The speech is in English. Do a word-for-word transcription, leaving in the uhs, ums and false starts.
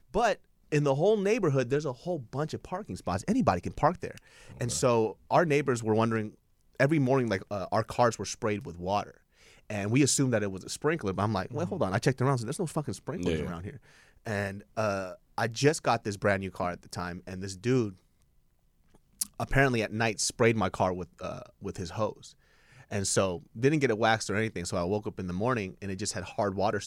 But in the whole neighborhood, there's a whole bunch of parking spots. Anybody can park there. Okay. And so our neighbors were wondering, every morning, like uh, our cars were sprayed with water. And we assumed that it was a sprinkler. But I'm like, well, hold on. I checked around. So there's no fucking sprinklers yeah. around here. And uh, I just got this brand new car at the time. And this dude apparently at night sprayed my car with uh, with his hose. And so didn't get it waxed or anything. So I woke up in the morning and it just had hard water